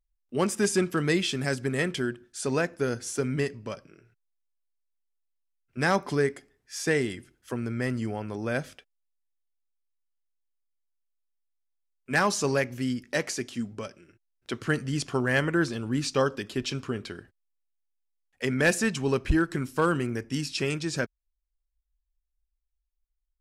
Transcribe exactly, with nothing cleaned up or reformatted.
Once this information has been entered, select the Submit button. Now click Save from the menu on the left. Now select the Execute button to print these parameters and restart the kitchen printer. A message will appear confirming that these changes have